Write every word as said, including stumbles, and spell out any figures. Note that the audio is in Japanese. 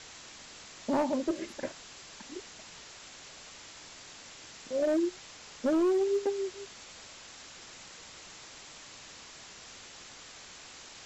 あ、本当ですか。えー、えー